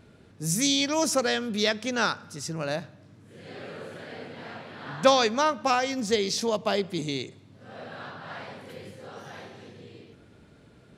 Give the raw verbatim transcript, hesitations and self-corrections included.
Jerusalem biakina chisin wale doi mang pa in Jesu pai pi